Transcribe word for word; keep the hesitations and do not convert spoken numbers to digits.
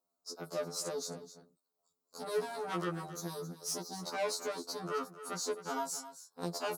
of devastation. Canadian lumbermen came, seeking tall straight timber for ship knots and tough